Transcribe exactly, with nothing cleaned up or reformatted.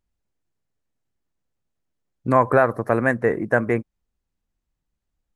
No, claro, totalmente. Y también